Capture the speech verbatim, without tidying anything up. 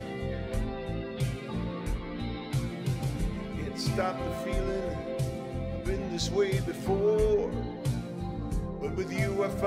Can't stop the feeling, I've been this way before, but with you I find